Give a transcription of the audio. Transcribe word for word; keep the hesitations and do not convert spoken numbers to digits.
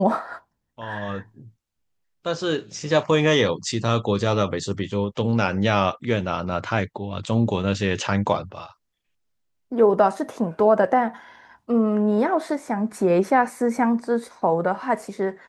哦，但是新加坡应该也有其他国家的美食，比如东南亚、越南啊、泰国啊、中国那些餐馆吧。有的是挺多的，但嗯，你要是想解一下思乡之愁的话，其实